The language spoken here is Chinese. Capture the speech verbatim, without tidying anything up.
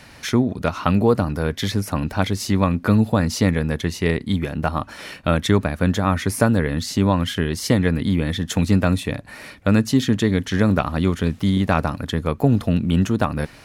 十五的韩国党的支持层，他是希望更换现任的这些议员的哈，呃，只有百分之二十三的人希望是现任的议员是重新当选。然后呢，既是这个执政党哈，又是第一大党的这个共同民主党的